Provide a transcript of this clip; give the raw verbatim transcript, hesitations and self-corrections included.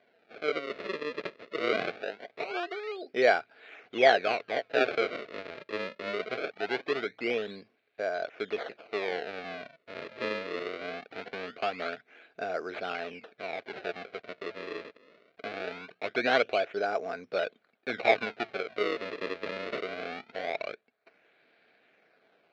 Yeah, yeah, that, that person, in, in the, the just been again, uh, for District four, and, uh, Councilman Palmer, uh, resigned, uh, after seven fifty-three, and I did not apply for that one, but in talking to people,